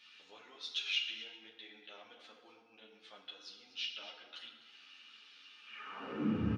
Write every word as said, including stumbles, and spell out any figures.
Wollust stehen mit den damit verbundenen Fantasien stark im Krieg.